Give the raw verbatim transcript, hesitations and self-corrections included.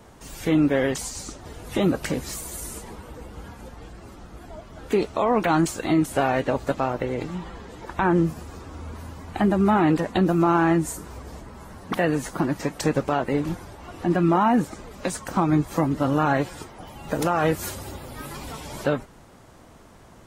fingers, fingertips, the organs inside of the body, and and the mind, and the mind that is connected to the body, and the mind is coming from the life, the life, the